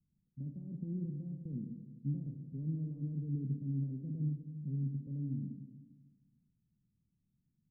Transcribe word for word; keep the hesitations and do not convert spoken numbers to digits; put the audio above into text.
Dakar ko wuro dartol Ndar wonno lamargo leydi Sénégal gaɗano e yonto Pologne